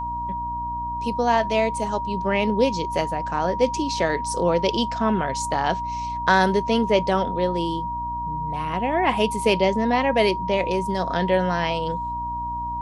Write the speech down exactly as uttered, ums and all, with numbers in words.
people out there to help you brand widgets, as I call it, the t-shirts or the e-commerce stuff, um, the things that don't really matter. I hate to say it doesn't matter, but it, there is no underlying